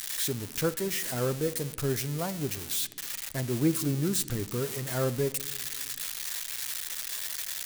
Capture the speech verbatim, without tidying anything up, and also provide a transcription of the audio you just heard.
in the Turkish, Arabic, and Persian languages, and a weekly newspaper in Arabic